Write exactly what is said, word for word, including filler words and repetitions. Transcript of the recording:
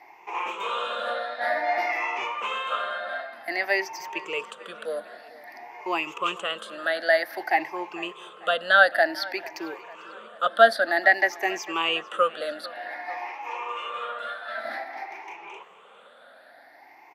I never used to speak like to people who are important in my life, who can help me, but now I can speak to a person and understands my problems.